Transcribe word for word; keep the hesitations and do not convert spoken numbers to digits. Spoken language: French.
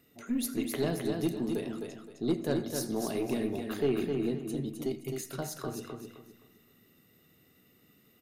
En plus des classes de découverte, l'établissement a également créé des activités extrascolaires.